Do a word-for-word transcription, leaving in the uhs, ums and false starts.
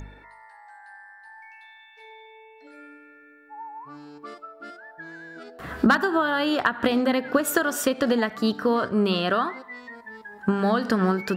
Vado poi a prendere questo rossetto della Kiko nero, molto molto